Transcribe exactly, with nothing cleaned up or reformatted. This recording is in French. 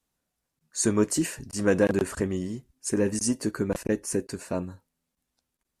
Ce motif, dit madame de Frémilly, c'est la visite que m'a faite cette femme.